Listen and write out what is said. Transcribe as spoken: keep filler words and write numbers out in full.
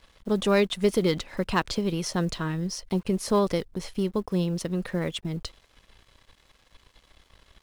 Little George visited her captivity sometimes and consoled it with feeble gleams of encouragement.